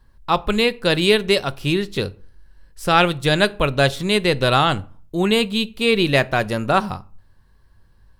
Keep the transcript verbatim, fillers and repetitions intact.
अपने करियर दे अखीर च सार्वजनक प्रदर्शनें दे दुरान उ'नें गी घेरी लैता जंदा हा।